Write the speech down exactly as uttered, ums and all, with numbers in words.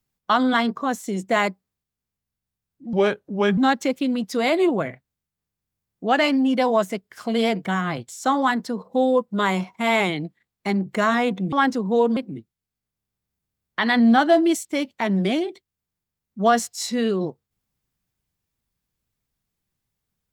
online courses that were, were not taking me to anywhere. What I needed was a clear guide, someone to hold my hand and guide me, someone to hold me. And another mistake I made was to